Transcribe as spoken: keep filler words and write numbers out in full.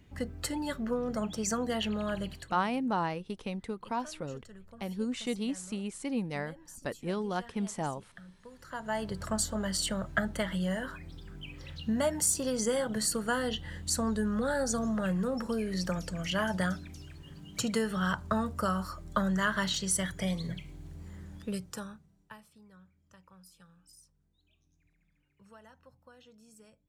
que tenir bon dans tes engagements avec toi. By and by, he came to a crossroad, and who should he see sitting there but ill luck himself? Un beau travail de transformation intérieure, même si les herbes sauvages sont de moins en moins nombreuses dans ton jardin, tu devras encore en arracher certaines. Le temps affinant ta conscience. Voilà pourquoi je disais